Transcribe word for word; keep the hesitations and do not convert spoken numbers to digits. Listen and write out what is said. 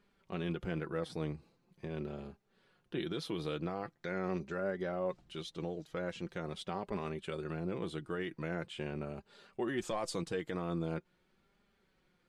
on independent wrestling. And, uh, dude, this was a knockdown, drag out, just an old-fashioned kind of stomping on each other, man. It was a great match. And uh, what were your thoughts on taking on that